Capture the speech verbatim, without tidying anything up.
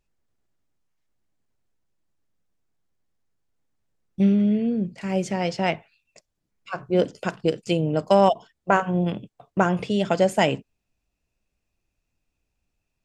อืมใช่ใช่ใช่ผักเยอะผักเยอะจริงแล้วก็บางบางที่เขาจะใส่